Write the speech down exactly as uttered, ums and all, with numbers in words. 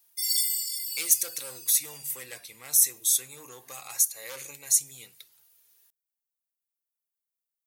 Esta traducción fue la que más se usó en Europa hasta el Renacimiento.